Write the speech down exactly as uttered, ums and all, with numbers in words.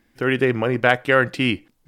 thirty-day money-back guarantee.